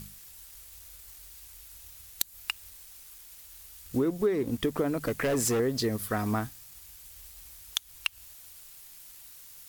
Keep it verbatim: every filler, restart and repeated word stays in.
Webwe ntokura no kakra zero gem frama.